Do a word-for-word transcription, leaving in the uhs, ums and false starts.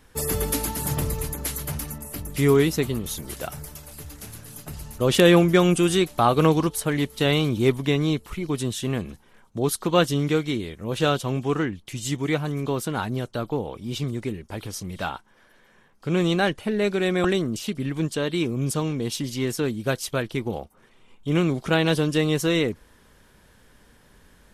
비오에이 세계뉴스입니다. 러시아 용병 조직 바그너 그룹 설립자인 예브게니 프리고진 씨는 모스크바 진격이 러시아 정부를 뒤집으려 한 것은 아니었다고 이십육일 밝혔습니다. 그는 이날 텔레그램에 올린 십일 분짜리 음성 메시지에서 이같이 밝히고, 이는 우크라이나 전쟁에서의